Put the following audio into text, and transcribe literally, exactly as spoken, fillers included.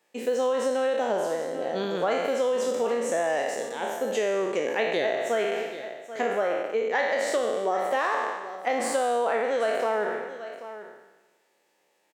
wife is always annoyed at the husband, and mm. the wife is always withholding sex, and that's the joke, and I get it's like, it's like kind of like, it, I just don't love that, and so I really like Flower